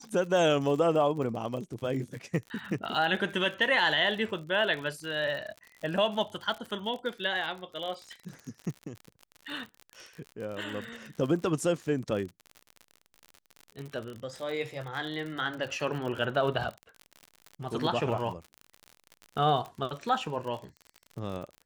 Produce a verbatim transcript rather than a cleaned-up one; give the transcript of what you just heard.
تصدق الموضوع ده عمري ما عملته في اي فكره. انا كنت بتريق على العيال دي خد بالك، بس اللي هم بتتحط في الموقف لا يا عم خلاص. يا الله. طب انت بتصيف فين طيب؟ انت بتصيف يا معلم عندك شرم والغردقه ودهب، ما تطلعش براهم. اه ما تطلعش براهم. اه